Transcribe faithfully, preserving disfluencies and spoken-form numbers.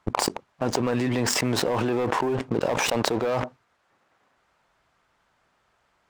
Also mein Lieblingsteam ist auch Liverpool, mit Abstand sogar.